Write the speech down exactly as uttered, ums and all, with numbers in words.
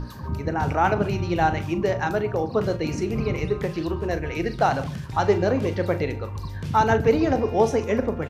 இதனால் ராணுவ ரீதியிலான இந்த அமெரிக்க ஒப்பந்தத்தை சிவிலியன் எதிர்க்கட்சி உறுப்பினர்கள் எதிர்த்தாலும் அது நிறைவேற்றப்பட்டிருக்கும். ஆனால் பெரிய அளவு ஓசை எழுப்பப்பட்டு